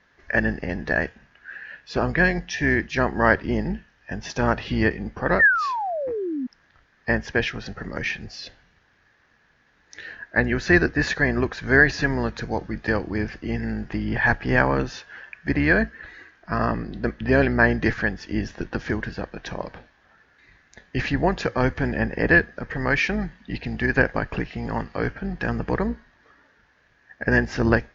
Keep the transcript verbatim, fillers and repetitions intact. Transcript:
and an end date. So I'm going to jump right in and start here in products and specials and promotions. And you'll see that this screen looks very similar to what we dealt with in the happy hours video. Um, the, the only main difference is that the filter's up the top. If you want to open and edit a promotion, you can do that by clicking on Open down the bottom and then select